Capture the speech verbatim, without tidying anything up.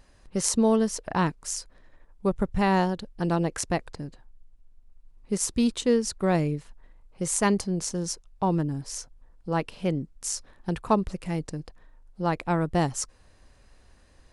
His smallest acts were prepared and unexpected. His speeches grave, his sentences ominous, like hints, and complicated, like arabesque.